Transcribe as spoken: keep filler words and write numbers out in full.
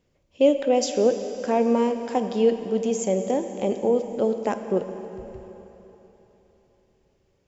Hillcrest Road, Karma Kagyud Buddhist Center, and Old Toh Tuck Road.